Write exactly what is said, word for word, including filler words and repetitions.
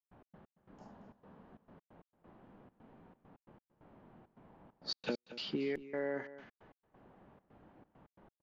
So here